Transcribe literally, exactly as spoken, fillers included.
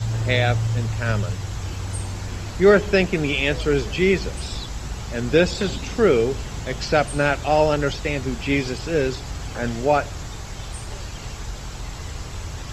have in common? You are thinking the answer is Jesus. And this is true, except not all understand who Jesus is and what